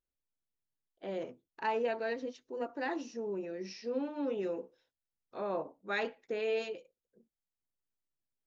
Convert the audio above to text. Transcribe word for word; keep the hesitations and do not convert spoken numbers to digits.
É. Aí agora a gente pula para junho. Junho, ó, vai ter.